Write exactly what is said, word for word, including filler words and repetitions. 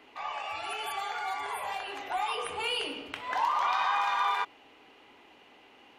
Please welcome on the stage, Grace Heath.